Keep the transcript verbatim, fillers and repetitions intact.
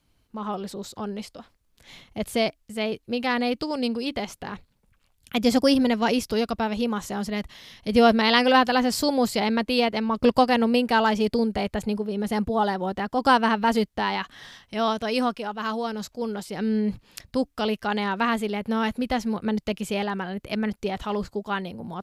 mahdollisuus onnistua. Että se, se ei, mikään ei tule niinku itsestään. Että jos joku ihminen vaan istuu joka päivä himassa ja on silleen, että et joo, että mä elän kyllä vähän tällaisessa sumussa ja en mä tiedä, että en mä ole kyllä kokenut minkäänlaisia tunteita tässä niinku viimeiseen puoleen vuoteen ja koko ajan vähän väsyttää ja joo, toi ihokin on vähän huonossa kunnossa ja mm, tukkalikane ja vähän silleen, että no, että mitäs mä nyt tekisin elämällä, että en mä nyt tiedä, että halusi kukaan niinku mua